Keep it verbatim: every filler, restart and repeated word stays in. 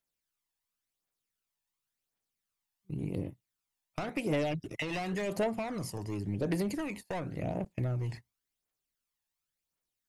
İyi. Kanka peki eğlence, eğlence ortamı falan nasıldı İzmir'de? Bizimki de güzeldi ya. Fena değil.